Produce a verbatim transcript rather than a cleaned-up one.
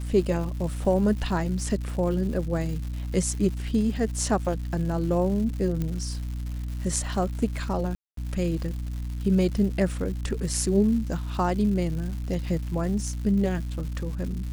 figure of former times had fallen away, as if he had suffered under long illness. His healthy color faded. He made an effort to assume the hearty manner that had once been natural to him.